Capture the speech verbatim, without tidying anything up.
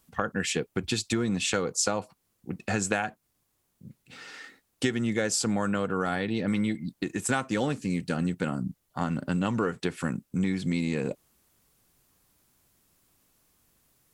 partnership, but just doing the show itself, has that given you guys some more notoriety? I mean, you, it's not the only thing you've done. You've been on, on a number of different news media